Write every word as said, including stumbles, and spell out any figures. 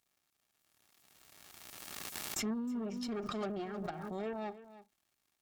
Sim, estilo colonial barroco.